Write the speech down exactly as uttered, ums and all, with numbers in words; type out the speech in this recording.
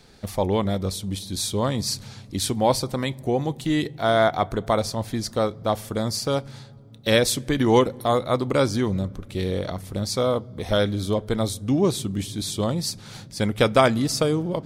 falou, né, das substituições, isso mostra também como que a, a preparação física da França é superior à, à do Brasil, né? Porque a França realizou apenas duas substituições, sendo que a Dali saiu